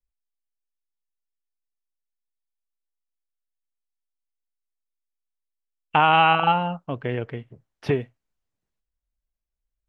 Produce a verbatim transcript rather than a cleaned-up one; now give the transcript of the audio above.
Ah, ok, ok. Sí.